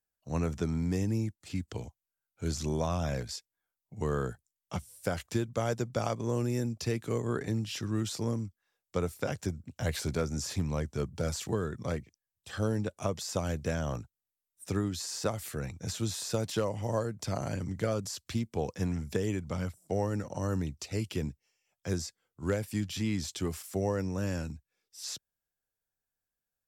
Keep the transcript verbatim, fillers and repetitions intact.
one of the many people whose lives were affected by the Babylonian takeover in Jerusalem, but affected actually doesn't seem like the best word, like turned upside down through suffering. This was such a hard time. God's people invaded by a foreign army, taken as refugees to a foreign land.